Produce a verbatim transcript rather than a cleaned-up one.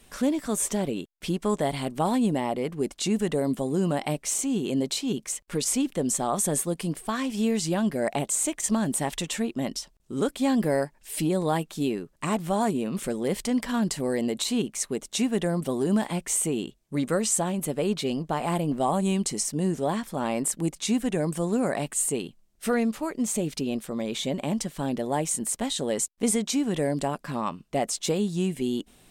Clinical study, people that had volume added with Juvederm Voluma X C in the cheeks perceived themselves as looking five years younger at six months after treatment. Look younger, feel like you. Add volume for lift and contour in the cheeks with Juvederm Voluma X C. Reverse signs of aging by adding volume to smooth laugh lines with Juvederm Volure X C. For important safety information and to find a licensed specialist, visit Juvederm dot com. That's J U V